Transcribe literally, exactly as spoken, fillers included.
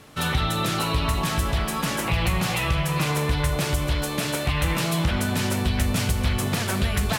When I make